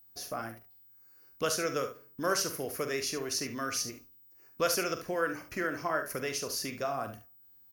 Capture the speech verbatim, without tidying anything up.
satisfied. Blessed are the merciful, for they shall receive mercy. Blessed are the poor and pure in heart, for they shall see God.